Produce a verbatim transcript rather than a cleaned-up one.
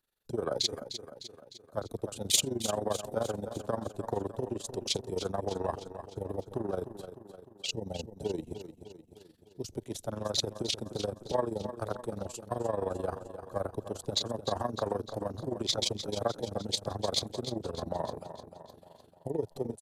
työläisiä. Karkotuksen syynä ovat väärennetyt ammattikoulutodistukset, joiden avulla he olivat tulleet Suomeen töihin. Uzbekistanilaisia työskentelee paljon rakennusalalla ja karkotusten sanotaan hankaloittavan uudisasuntojen rakentamista varsinkin Uudellamaalla. Aluetoimit